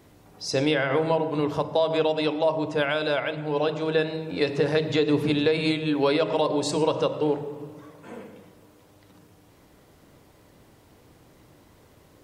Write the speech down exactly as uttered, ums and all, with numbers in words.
سمع عمر بن الخطاب رضي الله تعالى عنه رجلا يتهجد في الليل ويقرأ سورة الطور،